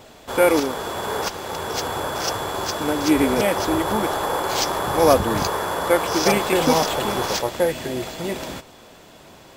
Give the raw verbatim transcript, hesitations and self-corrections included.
Вторую. На береге. Меняется не будет. Молодой. Так что берите шуточки. Пока еще есть снег.